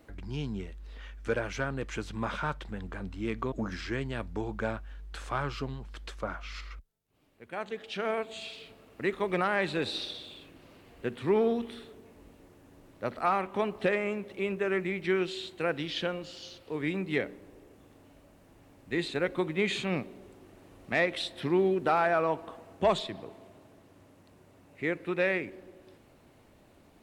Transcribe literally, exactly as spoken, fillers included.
pragnienie wyrażane przez Mahatmę Gandhiego ujrzenia Boga twarzą w twarz. The Catholic Church recognizes the truth that are contained in the religious traditions of India. This recognition makes true dialogue possible. Here today,